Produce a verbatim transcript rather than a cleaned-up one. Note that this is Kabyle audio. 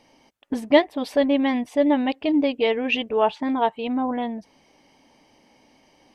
Zgan ttweṣṣin iman-nsen am wakken d agerruj i d-weṛten ɣef yimawlan-nsen.